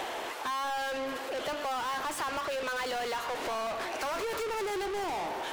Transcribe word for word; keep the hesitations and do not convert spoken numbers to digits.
Um, ito po, ah, kasama ko yung mga lola ko po. Tawagin natin yung mga lola mo.